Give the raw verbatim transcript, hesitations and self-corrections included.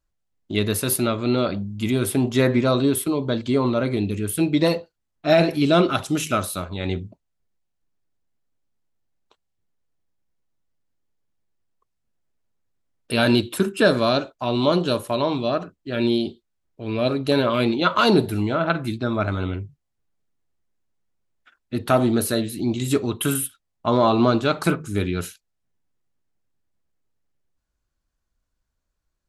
Y D S sınavına giriyorsun, C biri alıyorsun, o belgeyi onlara gönderiyorsun. Bir de eğer ilan açmışlarsa yani yani Türkçe var, Almanca falan var. Yani onlar gene aynı. Ya aynı durum ya. Her dilden var hemen hemen. E tabii mesela biz İngilizce otuz ama Almanca kırk veriyor.